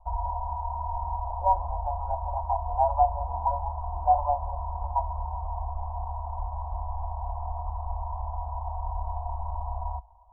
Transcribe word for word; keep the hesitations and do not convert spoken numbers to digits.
Se alimentan durante la fase larvaria de huevos y larvas de himenópteros.